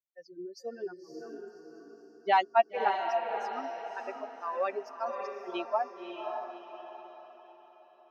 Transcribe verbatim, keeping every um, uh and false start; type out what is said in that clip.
No es solo la fauna única. Ya el Parque de la Conservación ha reportado varios casos, al igual